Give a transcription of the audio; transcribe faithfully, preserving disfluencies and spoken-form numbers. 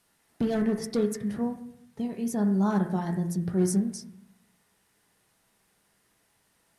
be under the state's control. There is a lot of violence in prisons.